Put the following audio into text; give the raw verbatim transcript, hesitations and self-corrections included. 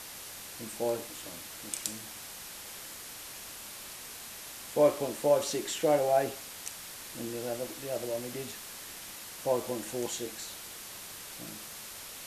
and five, sorry, five point five six straight away, and the other, the other one we did five point four six. So.